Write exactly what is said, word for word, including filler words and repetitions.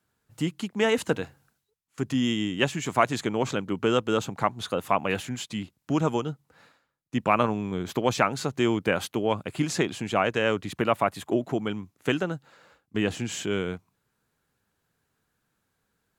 de ikke gik mere efter det. Fordi jeg synes jo faktisk, at Nordsjælland blev bedre og bedre, som kampen skred frem, og jeg synes, de burde have vundet. De brænder nogle store chancer. Det er jo deres store akilleshæl, synes jeg. Det er jo, de spiller faktisk OK mellem felterne. Men jeg synes... Øh